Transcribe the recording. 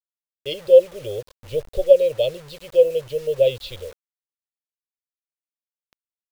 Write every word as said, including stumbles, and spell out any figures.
এই দলগুলো যক্ষগানের বাণিজ্যিকীকরণের জন্য দায়ী ছিল।